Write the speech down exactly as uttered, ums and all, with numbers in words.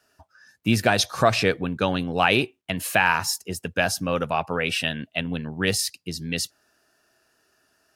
These guys crush it when going light and fast is the best mode of operation, and when risk is mis.